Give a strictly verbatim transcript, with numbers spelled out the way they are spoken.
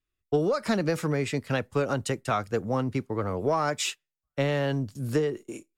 well, what kind of information can I put on TikTok that one, people are going to watch, and that